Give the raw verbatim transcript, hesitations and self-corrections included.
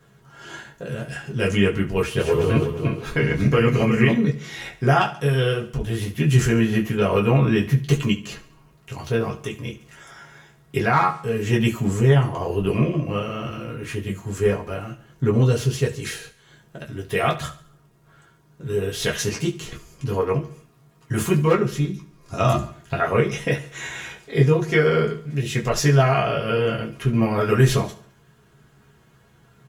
Euh, la ville la plus proche, c'est Redon, pas une grande ville, mais là, euh, pour des études, j'ai fait mes études à Redon, des études techniques. Je rentrais dans le technique. Et là, euh, j'ai découvert, à Redon, euh, j'ai découvert ben, le monde associatif. Le théâtre, le cercle celtique de Redon, le football aussi. Ah, ah oui. Et donc, euh, j'ai passé là euh, toute mon adolescence.